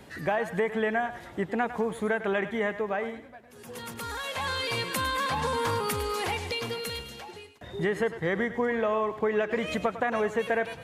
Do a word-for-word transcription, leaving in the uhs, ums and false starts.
guys देख लेना, इतना खूबसूरत लड़की है तो भाई जैसे फेविक्विक और कोई लकड़ी चिपकता है ना, वैसे तरह